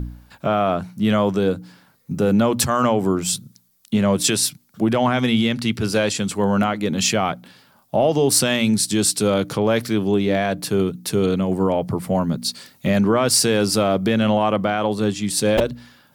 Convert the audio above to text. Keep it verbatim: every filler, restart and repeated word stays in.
Uh, you know, the the no turnovers, you know, it's just we don't have any empty possessions where we're not getting a shot. All those things just uh, collectively add to, to an overall performance. And Russ has uh, been in a lot of battles, as you said.